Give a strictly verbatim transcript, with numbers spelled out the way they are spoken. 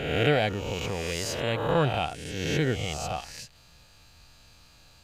Other agricultural waste like corn cobs, sugarcane stalks.